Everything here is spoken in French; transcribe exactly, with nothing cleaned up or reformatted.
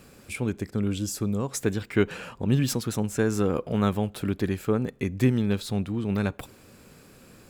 des technologies sonores, c'est-à-dire que en mille huit cent soixante-seize, on invente le téléphone et dès mille neuf cent douze, on a la